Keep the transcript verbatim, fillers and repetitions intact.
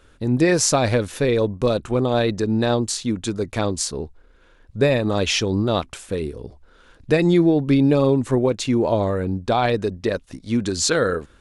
In this I have failed, but when I denounce you to the council, then I shall not fail. Then you will be known for what you are and die the death you deserve.